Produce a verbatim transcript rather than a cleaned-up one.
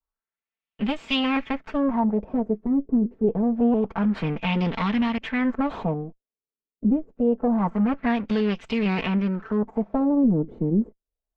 This C R fifteen hundred has a five point three liter V eight engine and an automatic transmission. This vehicle has a midnight blue exterior and includes the following options: